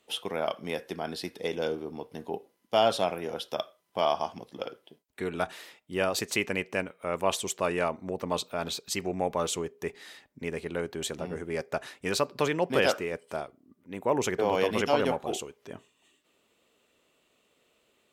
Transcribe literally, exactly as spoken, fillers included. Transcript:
obscurea miettimään, niin sit ei löydy, mutta niinku pääsarjoista päähahmot löytyy. Kyllä, ja sitten siitä niiden vastustajia, muutama äänes sivu Mobile Suite, niitäkin löytyy sieltä mm. aika hyvin, että niitä saa tosi nopeasti, niitä... että niin kuin alussakin tuntuu, on tosi paljon Mobile Suitea.